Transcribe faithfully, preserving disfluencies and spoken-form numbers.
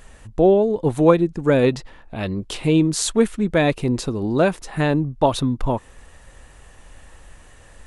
Ball avoided the red and came swiftly back into the left-hand bottom pocket.